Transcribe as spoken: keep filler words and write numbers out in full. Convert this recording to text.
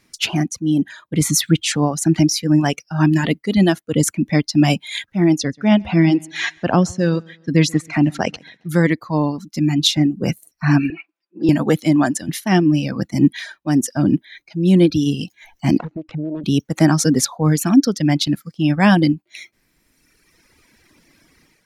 chant mean? What is this ritual? Sometimes feeling like, oh, I'm not a good enough Buddhist compared to my parents or grandparents. But also, so there's this kind of like vertical dimension with, um, you know, within one's own family or within one's own community and community. But then also this horizontal dimension of looking around and